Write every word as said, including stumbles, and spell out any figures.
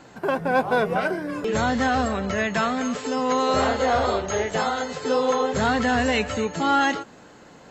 Radha on the dance floor, Radha on the dance floor, Radha likes to party.